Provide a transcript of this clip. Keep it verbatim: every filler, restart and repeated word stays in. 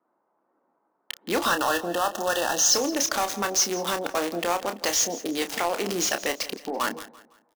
Johann Olgendorp wurde als Sohn des Kaufmanns Johann Olgendorp und dessen Ehefrau Elisabeth geboren.